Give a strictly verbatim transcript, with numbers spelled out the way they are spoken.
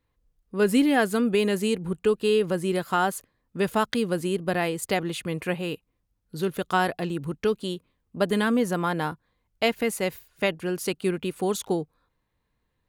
وزیر اعظم بے نظیر بھٹو کے وزیر خاص وفاقی وزیر برائے اسٹیبلشمنٹ رہے ذوالفقار علی بھٹو کی بدنام زمانہ F S F federal security force کو